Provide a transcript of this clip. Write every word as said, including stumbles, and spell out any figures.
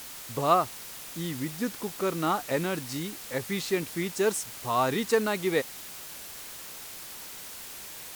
ಭಾ, ಈ ವಿದ್ಯುತ್ ಕುಕ್ಕರ್ನ ಎನರ್ಜಿ ಎಫಿಷಿಯಂಟ್ ಫೀಚರ್ಸ್ ಭಾರೀ ಚೆನ್ನಾಗಿವೆ.